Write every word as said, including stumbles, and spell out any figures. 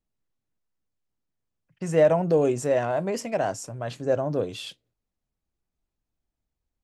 Fizeram dois, é, é meio sem graça, mas fizeram dois.